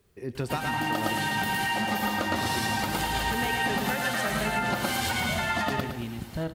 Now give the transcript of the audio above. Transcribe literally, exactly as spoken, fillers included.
It does that matter? To make the programs are bienestar